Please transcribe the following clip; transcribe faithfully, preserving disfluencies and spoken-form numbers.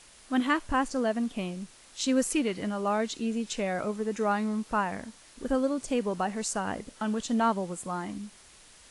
When half-past eleven came, she was seated in a large easy chair over the drawing-room fire, with a little table by her side, on which a novel was lying.